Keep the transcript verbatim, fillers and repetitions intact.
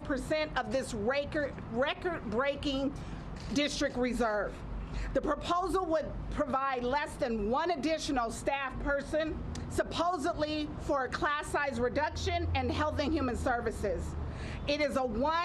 percent of this record, record-breaking district reserve. The proposal would provide less than one additional staff person, supposedly for a class size reduction and Health and Human Services. It is a one